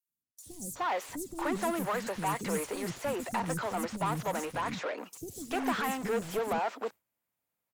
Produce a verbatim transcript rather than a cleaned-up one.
Plus, Quince only works with factories that use safe, ethical, and responsible manufacturing. Get the high-end goods you'll love with